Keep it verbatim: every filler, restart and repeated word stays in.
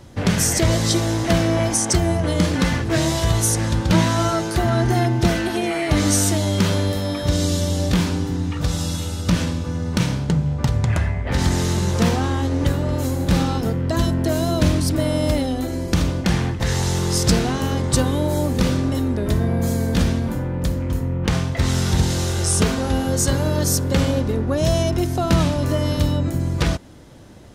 Statue lay still in the grass, all coiled up in his sand. And though I know all about those men, still I don't remember, 'cause it was us, baby, way before them.